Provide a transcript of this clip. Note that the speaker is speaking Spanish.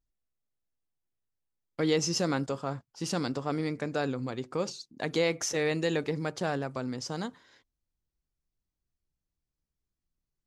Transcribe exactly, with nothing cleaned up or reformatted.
Oye, sí se me antoja, sí se me antoja, a mí me encantan los mariscos. Aquí se vende lo que es macha a la parmesana.